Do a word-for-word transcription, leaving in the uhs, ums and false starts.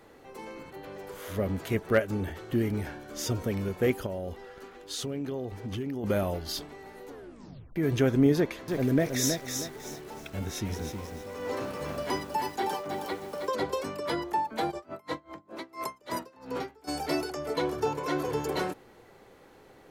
from Cape Breton doing something that they call Swingle Jingle Bells. You enjoy the music and the mix and the, mix, and the, mix. And the season. And the season.